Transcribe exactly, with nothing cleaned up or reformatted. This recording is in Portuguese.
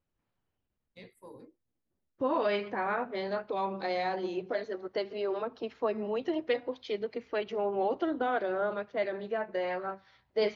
E foi. Foi, tá vendo atual, é, ali, por exemplo, teve uma que foi muito repercutido, que foi de um outro dorama, que era amiga dela,